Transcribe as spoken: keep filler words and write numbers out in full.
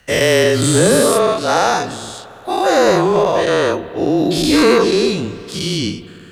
É verdade. Qual é o que